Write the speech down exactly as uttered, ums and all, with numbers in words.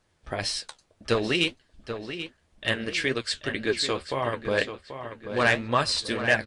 press delete, delete, and the tree looks pretty good so far, but what I must do next